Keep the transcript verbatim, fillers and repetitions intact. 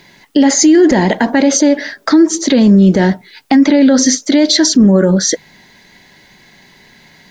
La ciudad aparece constreñida entre los estrechos muros.